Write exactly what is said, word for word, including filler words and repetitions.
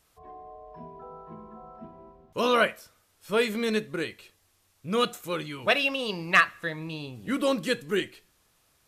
Alright, five minute break. Not for you. What do you mean, not for me? You don't get break.